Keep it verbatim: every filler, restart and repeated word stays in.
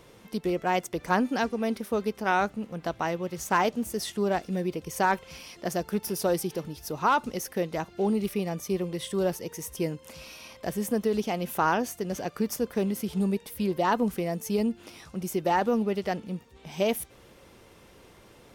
die bereits bekannten Argumente vorgetragen und dabei wurde seitens des Stura immer wieder gesagt, dass Herr Grützel soll sich doch nicht so haben, es könnte auch ohne die Finanzierung des Sturas existieren. Das ist natürlich eine Farce, denn das Herr Grützel könnte sich nur mit viel Werbung finanzieren und diese Werbung würde dann im Heft